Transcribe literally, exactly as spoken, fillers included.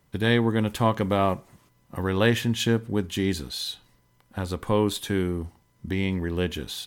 Today we're going to talk about a relationship with Jesus as opposed to being religious.